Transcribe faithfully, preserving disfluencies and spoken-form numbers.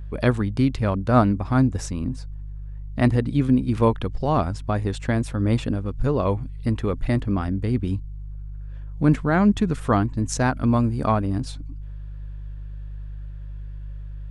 every detail done behind the scenes, and had even evoked applause by his transformation of a pillow into a pantomime baby, went round to the front and sat among the audience